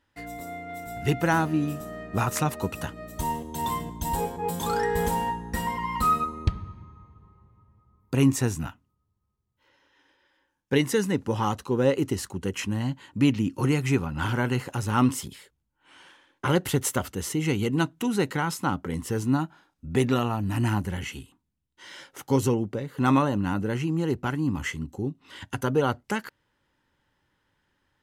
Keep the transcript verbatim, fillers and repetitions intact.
Vypráví Václav Kopta. Princezna. Princezny pohádkové i ty skutečné bydlí odjakživa na hradech a zámcích. Ale představte si, že jedna tuze krásná princezna bydlela na nádraží. V Kozolupech na malém nádraží měli parní mašinku a ta byla tak